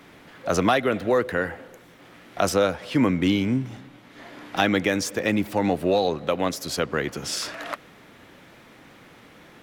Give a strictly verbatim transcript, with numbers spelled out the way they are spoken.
As a migrant worker, as a human being, I'm against any form of wall that wants to separate us.